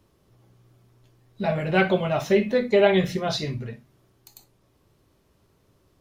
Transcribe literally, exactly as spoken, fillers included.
La verdad como el aceite quedan encima siempre.